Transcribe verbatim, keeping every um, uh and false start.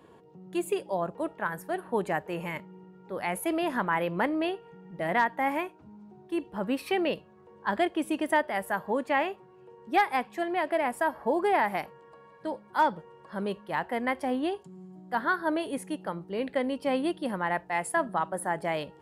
किसी और को ट्रांसफर हो जाते हैं। तो ऐसे में हमारे मन में डर आता है कि भविष्य में अगर किसी के साथ ऐसा हो जाए या एक्चुअल में अगर ऐसा हो गया है तो अब हमें क्या करना चाहिए, कहाँ हमें इसकी कंप्लेंट करनी चाहिए कि हमारा पैसा वापस आ जाए।